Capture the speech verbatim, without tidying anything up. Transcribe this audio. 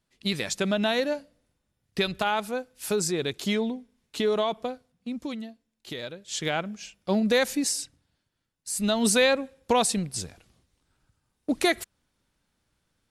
E desta maneira tentava fazer aquilo que a Europa impunha, que era chegarmos a um déficit, se não zero, próximo de zero. O que é que